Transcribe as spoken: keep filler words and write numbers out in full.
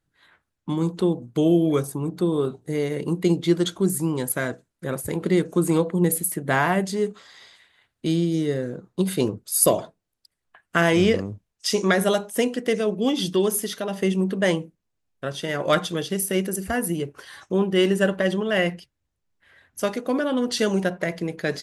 muito boa, assim, muito é, entendida de cozinha, sabe? Ela sempre cozinhou por necessidade e, enfim, só. Aí, Uhum. ti- mas ela sempre teve alguns doces que ela fez muito bem. Ela tinha ótimas receitas e fazia. Um deles era o pé de moleque. Só que como ela não tinha muita técnica